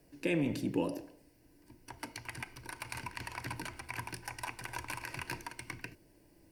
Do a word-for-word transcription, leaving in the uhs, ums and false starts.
gaming keyboard.